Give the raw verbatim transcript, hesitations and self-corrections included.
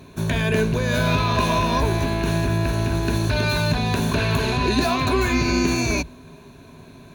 And it will. Your greed.